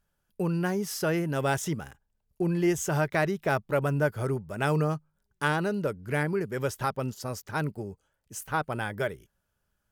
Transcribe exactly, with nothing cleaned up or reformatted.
उन्नाइस सय नवासीमा उनले सहकारीका प्रबन्धकहरू बनाउन आनन्द ग्रामीण व्यवस्थापन संस्थानको स्थापना गरे।